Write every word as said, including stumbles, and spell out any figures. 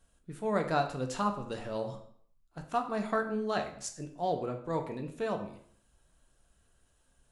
Before I got to the top of the hill, I thought my heart and legs and all would have broken and failed me.